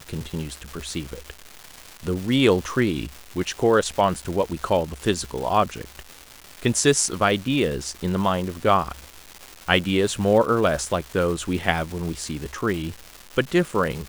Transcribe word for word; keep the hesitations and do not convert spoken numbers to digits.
continues to perceive it. The real tree, which corresponds to what we call the physical object, consists of ideas in the mind of God, ideas more or less like those we have when we see the tree, but differing